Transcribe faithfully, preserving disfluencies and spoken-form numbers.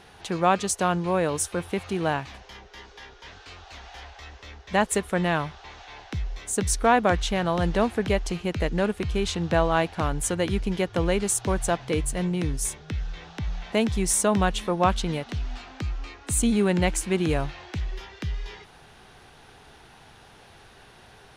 to Rajasthan Royals for fifty lakh. That's it for now. Subscribe our channel and don't forget to hit that notification bell icon so that you can get the latest sports updates and news. Thank you so much for watching it. See you in next video.